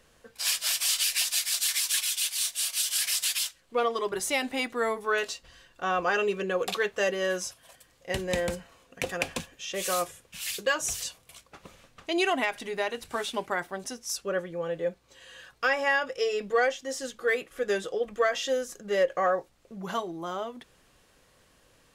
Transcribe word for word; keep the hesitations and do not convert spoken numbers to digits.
Run a little bit of sandpaper over it. Um, I don't even know what grit that is. And then I kind of shake off the dust. And you don't have to do that. It's personal preference. It's whatever you want to do. I have a brush. This is great for those old brushes that are well loved.